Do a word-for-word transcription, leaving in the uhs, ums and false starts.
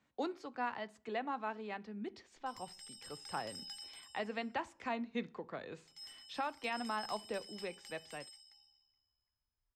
Und sogar als Glamour-Variante mit Swarovski-Kristallen. Also wenn das kein Hingucker ist. Schaut gerne mal auf der Uvex-Website